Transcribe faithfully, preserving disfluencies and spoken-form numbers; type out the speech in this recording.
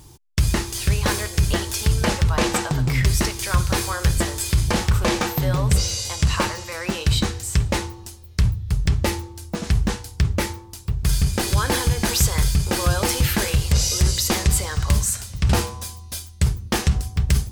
three hundred eighteen megabytes of acoustic drum performances, including fills and pattern variations. one hundred percent royalty-free loops and samples.